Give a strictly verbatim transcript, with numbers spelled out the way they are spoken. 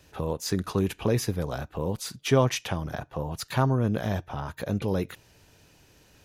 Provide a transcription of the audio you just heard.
Airports include Placerville Airport, Georgetown Airport, Cameron Airpark, and Lake.